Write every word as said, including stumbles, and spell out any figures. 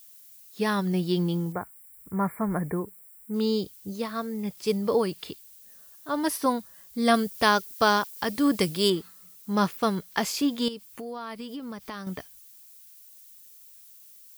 ꯌꯥꯝꯅ ꯌꯦꯡꯅꯤꯡꯕ ꯃꯐꯝ ꯑꯗꯨ ꯃꯤ ꯌꯥꯝꯅ ꯆꯤꯟꯕ ꯑꯣꯏꯈꯤ, ꯑꯃꯁꯨꯡ ꯂꯝꯇꯥꯛꯄ ꯑꯗꯨꯗꯒꯤ ꯃꯐꯝ ꯑꯁꯤꯒꯤ ꯄꯨꯋꯥꯔꯤꯒꯤ ꯃꯇꯥꯡꯗ